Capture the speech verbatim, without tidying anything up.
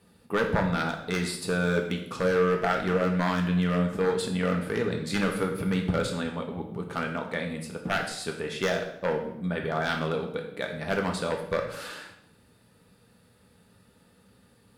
grip on that is to be clearer about your own mind and your own thoughts and your own feelings. You know, for, for me personally, and we're, we're kind of not getting into the practice of this yet, or maybe I am a little bit getting ahead of myself, but